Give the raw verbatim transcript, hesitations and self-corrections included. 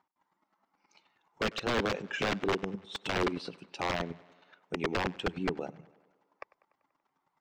where I tell about incredible stories of the time when you want to hear one.